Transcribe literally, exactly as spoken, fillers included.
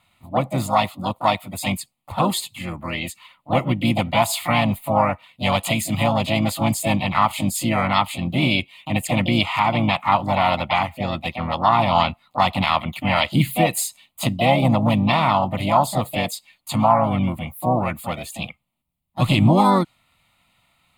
what does life look like for the Saints post Drew Brees? What would be the best friend for, you know, a Taysom Hill, a Jameis Winston, an option C or an option D? And it's going to be having that outlet out of the backfield that they can rely on, like an Alvin Kamara. He fits today in the win now, but he also fits tomorrow and moving forward for this team. Okay, more